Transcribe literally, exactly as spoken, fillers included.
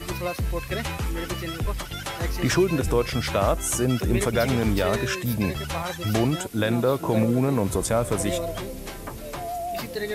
Die Schulden des deutschen Staats sind im vergangenen Jahr gestiegen. Bund, Länder, Kommunen und Sozialversicherungen